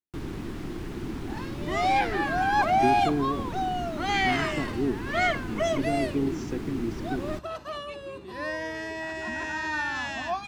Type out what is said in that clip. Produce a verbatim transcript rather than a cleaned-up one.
Secondary School.